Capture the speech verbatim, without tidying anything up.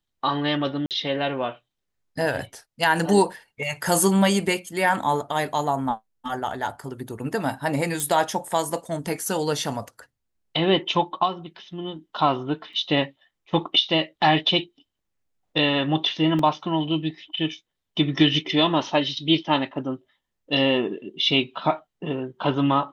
anlayamadığımız şeyler var. Evet. Yani Yani bu e, kazılmayı bekleyen al- al- alanlarla alakalı bir durum değil mi? Hani henüz daha çok fazla kontekse ulaşamadık. evet, çok az bir kısmını kazdık. İşte çok işte erkek e, motiflerinin baskın olduğu bir kültür gibi gözüküyor ama sadece bir tane kadın e, şey ka- e, kazıma